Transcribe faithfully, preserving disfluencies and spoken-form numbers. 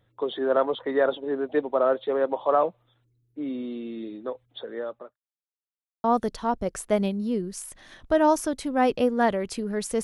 consideramos que ya era suficiente tiempo para ver si había mejorado y no, sería para all the topics then in use, but also to write a letter to her sister.